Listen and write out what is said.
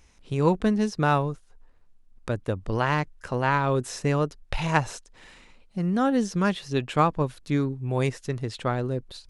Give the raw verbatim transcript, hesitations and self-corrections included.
He opened his mouth, but the black cloud sailed past, and not as much as a drop of dew moistened his dry lips.